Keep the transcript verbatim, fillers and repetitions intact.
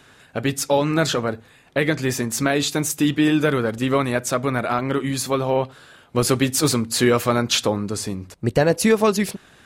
ein bisschen anders, aber eigentlich sind es meistens die Bilder oder die, die ich jetzt aber eine andere Auswahl habe, die so ein bisschen aus dem Zufall entstanden sind. Mit diesen Zufallsaufnahmen